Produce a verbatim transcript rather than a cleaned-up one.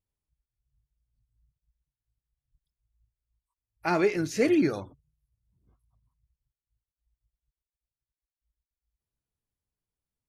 A ver, ¿en serio?